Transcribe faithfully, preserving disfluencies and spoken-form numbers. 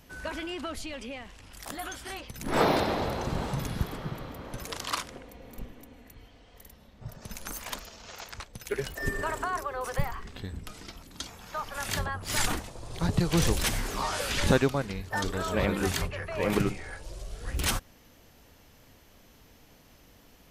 Got an Evo shield here. Level three. Got a bad one over there. Okay. Ah, dia kosong. Stadium mana ni? Oh, dah naik balloon. Naik balloon.